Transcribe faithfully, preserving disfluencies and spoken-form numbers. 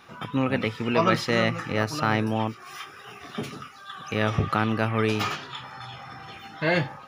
আপোনালোকে দেখিবলৈ পাইছে এয়া চাইমদ, এয়া শুকান গাহৰি।